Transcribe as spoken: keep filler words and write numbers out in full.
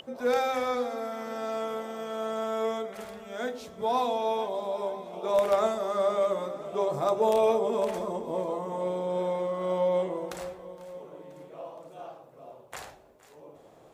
یک بام دارد دو هوا